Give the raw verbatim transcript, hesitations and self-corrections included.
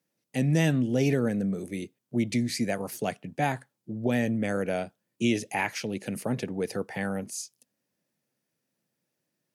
And then later in the movie, we do see that reflected back when Merida is actually confronted with her parents'